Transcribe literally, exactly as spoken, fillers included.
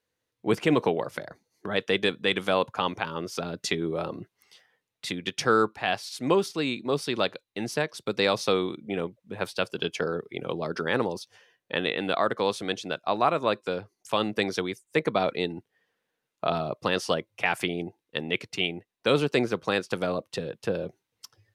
with chemical warfare, right? They de- they develop compounds uh, to um, to deter pests, mostly mostly like insects, but they also, you know, have stuff to deter, you know, larger animals. And in the article also mentioned that a lot of like the fun things that we think about in uh, plants like caffeine and nicotine, those are things that plants develop to to